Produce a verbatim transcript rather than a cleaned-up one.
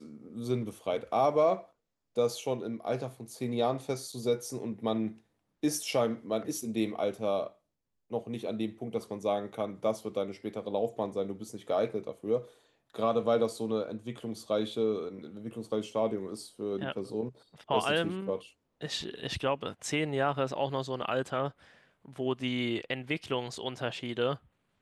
sinnbefreit. Aber das schon im Alter von zehn Jahren festzusetzen und man ist schein man ist in dem Alter noch nicht an dem Punkt, dass man sagen kann, das wird deine spätere Laufbahn sein, du bist nicht geeignet dafür. Gerade weil das so eine entwicklungsreiche, ein entwicklungsreiches Stadium ist für die Ja, Person. Das vor ist natürlich allem, Quatsch. ich, ich glaube, zehn Jahre ist auch noch so ein Alter, wo die Entwicklungsunterschiede